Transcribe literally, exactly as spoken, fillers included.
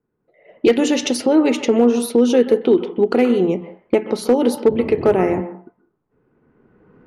Я дуже щасливий, що можу служити тут, в Україні, як посол Республіки Корея.